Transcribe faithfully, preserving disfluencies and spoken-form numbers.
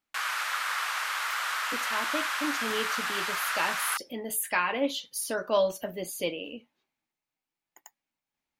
The topic continued to be discussed in the Scottish circles of the city.